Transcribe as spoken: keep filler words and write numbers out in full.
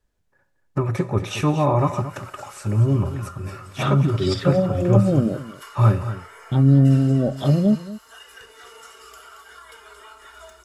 なんか結構気性が荒かったりとかするもんなんですかね。近くあの、まで寄った人います？ははい。あのーあの